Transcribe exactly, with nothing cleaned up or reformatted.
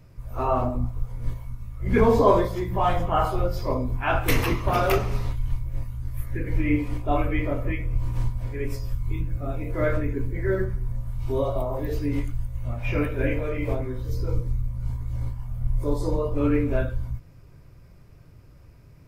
Um, you can also obviously find passwords from app.zip files, typically W B config. If it's in, uh, incorrectly configured, will uh, obviously uh, show it to anybody on your system. It's also worth noting that